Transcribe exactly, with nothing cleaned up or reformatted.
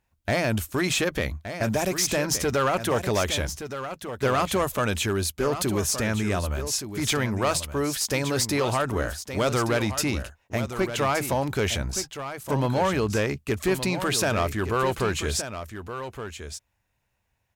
And free shipping. And, and that extends shipping. to their outdoor collection. To their, outdoor their outdoor furniture is built to withstand the elements, featuring rust-proof stainless steel hardware, weather-ready teak, and quick-dry foam cushions. For Memorial Day, get fifteen percent off your Burrow purchase.